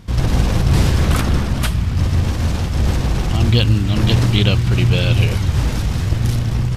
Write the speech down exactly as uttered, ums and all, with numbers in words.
I'm getting I'm getting beat up pretty bad here.